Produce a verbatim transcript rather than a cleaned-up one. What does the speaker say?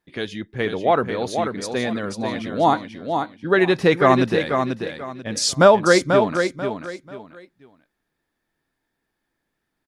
because you pay the water bill, so you can stay in there as long as you want. You're ready to take on the day and smell great doing it.